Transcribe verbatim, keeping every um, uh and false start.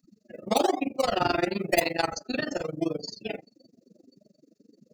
A lot of people are already buried. Our students are worse. Yeah.